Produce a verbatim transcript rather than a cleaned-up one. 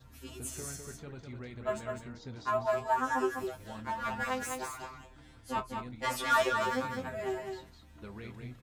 The current fertility rate of American citizens is one point six. The rate